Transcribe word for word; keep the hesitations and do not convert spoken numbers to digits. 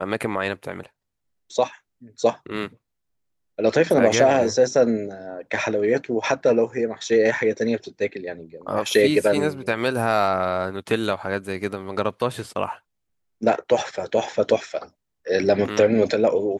اماكن معينه بتعملها. صح. صح. امم. القطايف انا بعشقها فجامد. اساسا، آه، كحلويات، وحتى لو هي محشيه اي حاجه تانية بتتاكل يعني، اه، محشيه في في ناس جبن. بتعملها نوتيلا وحاجات زي كده، ما جربتهاش الصراحه. لا، تحفه تحفه تحفه. لما امم. بتعمل نوتيلا